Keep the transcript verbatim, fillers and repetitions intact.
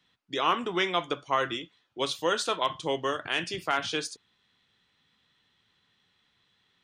The armed wing of the party was First of October Anti-Fascist